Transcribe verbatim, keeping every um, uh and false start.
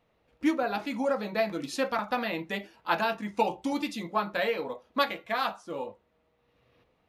Più bella figura vendendoli separatamente ad altri fottuti cinquanta euro. Ma che cazzo!